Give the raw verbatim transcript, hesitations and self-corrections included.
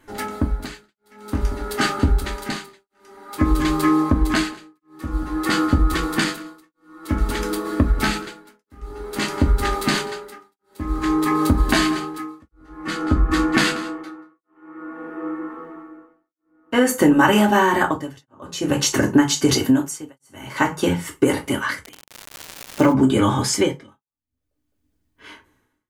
Elsten Mariavára otevřel oči ve čtvrt na čtyři v noci ve své chatě v Pirttilahti. Probudilo ho světlo.